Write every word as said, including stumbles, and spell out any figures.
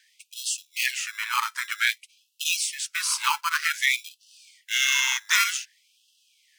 Isso, melhor atendimento. Isso, especial para revenda. E dez.